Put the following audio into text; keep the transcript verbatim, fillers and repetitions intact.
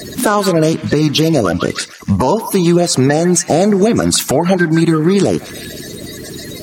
two thousand eight Beijing Olympics, both the U S men's and women's four hundred meter relay